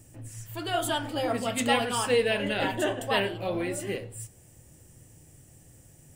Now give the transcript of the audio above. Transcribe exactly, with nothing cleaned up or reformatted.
For those unclear of what's going on, you can never say that enough. That it always hits.